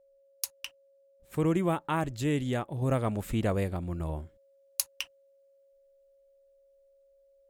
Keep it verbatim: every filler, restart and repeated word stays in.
Bũrũri wa Algeria ũhũraga mũbira wega mũno.